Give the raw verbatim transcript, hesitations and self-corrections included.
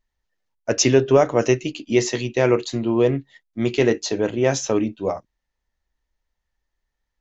Atxilotuak batetik ihes egitea lortzen duen Mikel Etxeberria zauritua.